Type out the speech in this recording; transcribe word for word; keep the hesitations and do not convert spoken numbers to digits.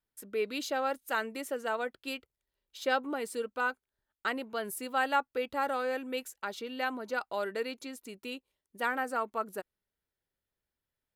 baby shower चांदी सजावट किट, शब म्हैसूर पाक आनी बन्सीवाला पेठा रॉयल मिक्स आशिल्ल्या म्हज्या ऑर्डरीची स्थिती जाणा जावपाक जाय